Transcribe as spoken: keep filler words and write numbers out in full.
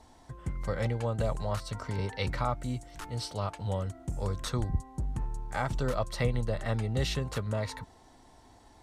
for anyone that wants to create a copy in slot one or two. After obtaining the ammunition to max capacity,